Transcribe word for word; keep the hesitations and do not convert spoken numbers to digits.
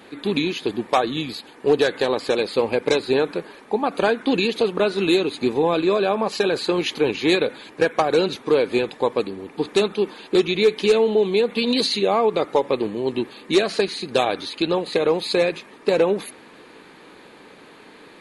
turistas do país onde aquela seleção representa, como atrai turistas brasileiros que vão ali olhar uma seleção estrangeira preparando-se para o evento Copa do Mundo. Portanto, eu diria que é um momento inicial da Copa do Mundo e essas cidades que não serão sede terão